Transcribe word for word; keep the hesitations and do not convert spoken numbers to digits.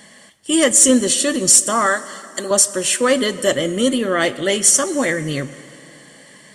He had seen the shooting star and was persuaded that a meteorite lay somewhere near.